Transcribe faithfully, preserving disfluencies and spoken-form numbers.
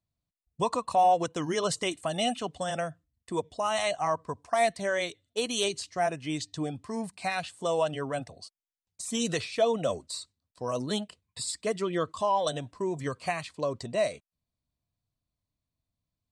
Book a call with the Real Estate Financial Planner to apply our proprietary eighty-eight strategies to improve cash flow on your rentals. See the show notes for a link to schedule your call and improve your cash flow today.